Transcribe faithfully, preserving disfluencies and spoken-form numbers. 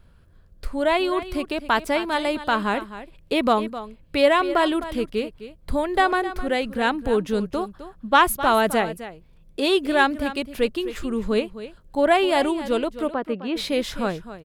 থুরাইয়ুর থেকে পাচাইমালাই পাহাড় এবং পেরাম্বালুর থেকে থোন্ডামান্থুরাই গ্রাম পর্যন্ত বাস পাওয়া যায়। এই গ্রাম থেকে ট্রেকিং শুরু হয়ে কোরাইয়ারু জলপ্রপাতে গিয়ে শেষ হয়।